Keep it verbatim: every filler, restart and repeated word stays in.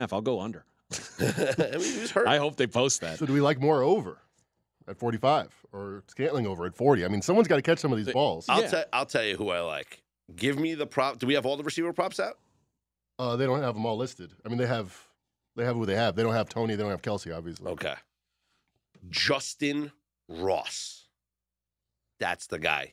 If I'll go under. I mean, he was hurt. I hope they post that. So do we like more over at forty-five or Scantling over at forty? I mean, someone's got to catch some of these but balls. I'll, yeah. te I'll tell you who I like. Give me the prop. Do we have all the receiver props out? Uh, they don't have them all listed. I mean, they have they have who they have. They don't have Tony. They don't have Kelsey, obviously. Okay. Justin Ross. That's the guy.